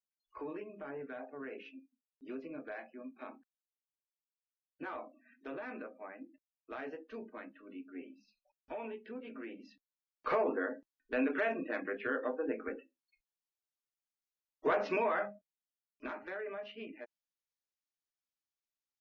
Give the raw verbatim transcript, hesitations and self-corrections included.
cooling by evaporation using a vacuum pump. Now, the lambda point lies at two point two degrees, only two degrees colder than the present temperature of the liquid. What's more, not very much heat has